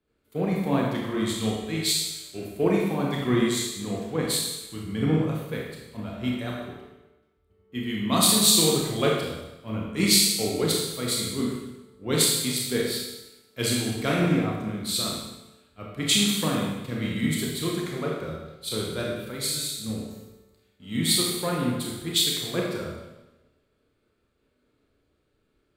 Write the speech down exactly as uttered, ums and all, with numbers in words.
forty-five degrees northeast or forty-five degrees northwest with minimal effect on the heat output. If you must install the collector on an east or west facing roof, west is best, as it will gain the afternoon sun. A pitching frame can be used to tilt the collector so that it faces north. Use the frame to pitch the collector